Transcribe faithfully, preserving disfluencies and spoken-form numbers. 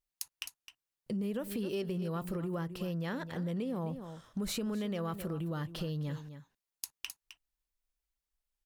Nairobi ĩ thĩinĩ wa bũrũri wa Kenya na nĩyo mũciĩ mũnene wa bũrũri wa Kenya.